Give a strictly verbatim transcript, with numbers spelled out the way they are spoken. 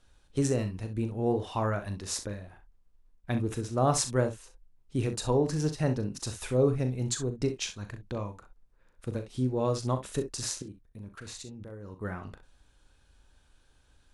His end had been all horror and despair, and with his last breath he had told his attendants to throw him into a ditch like a dog, for that he was not fit to sleep in a Christian burial ground.